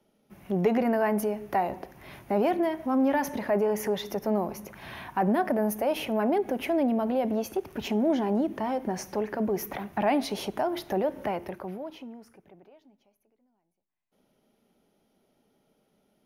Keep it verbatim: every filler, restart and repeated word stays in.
Да Гренландии тают. Наверное, вам не раз приходилось слышать эту новость. Однако до настоящего момента ученые не могли объяснить, почему же они тают настолько быстро. Раньше считалось, что лед тает только в очень узкой прибрежной части Гренландии.